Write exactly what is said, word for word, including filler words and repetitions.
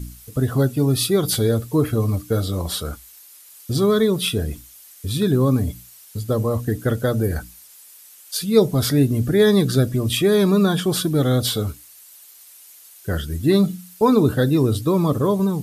Прихватило сердце, и от кофе он отказался. Заварил чай. Зеленый, с добавкой каркаде. Съел последний пряник, запил чаем и начал собираться. Каждый день он выходил из дома ровно в